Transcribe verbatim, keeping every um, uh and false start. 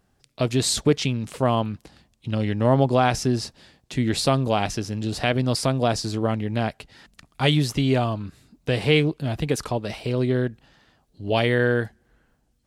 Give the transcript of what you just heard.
of just switching from, you know, your normal glasses to your sunglasses and just having those sunglasses around your neck. I use the um the Hal- I think it's called the Halyard Wire